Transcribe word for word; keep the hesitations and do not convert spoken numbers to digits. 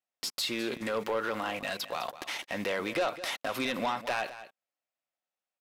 to no borderline as well. And there we go. Now, if we didn't want that